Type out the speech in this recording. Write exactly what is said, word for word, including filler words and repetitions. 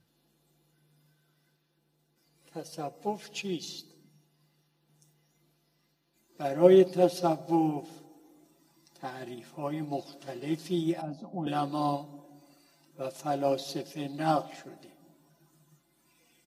تصوف چیست؟ برای تصوف تعریف‌های مختلفی از علما و فلاسفه نقل شده.